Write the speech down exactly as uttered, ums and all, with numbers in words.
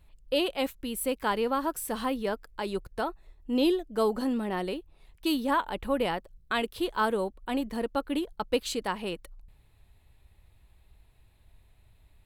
एएफपीचे कार्यवाहक सहाय्यक आयुक्त नील गौघन म्हणाले की ह्या आठवड्यात आणखी आरोप आणि धरपकडी अपेक्षित आहेत.